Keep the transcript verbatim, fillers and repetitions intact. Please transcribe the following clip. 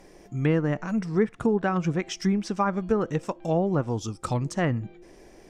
melee and rift cooldowns with extreme survivability for all levels of content.